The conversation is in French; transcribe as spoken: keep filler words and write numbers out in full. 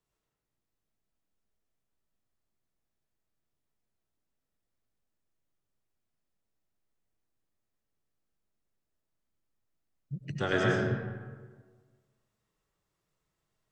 T'as raison.